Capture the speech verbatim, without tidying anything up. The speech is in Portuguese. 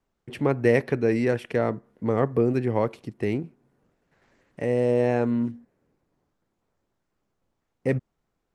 última década aí, acho que é a maior banda de rock que tem. É, é